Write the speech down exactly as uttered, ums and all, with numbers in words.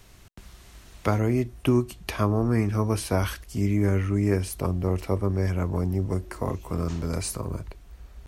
برای دوگ تمام اینها با سختگیری بر روی استانداردها و مهربانی با کارکنان به دست آمد.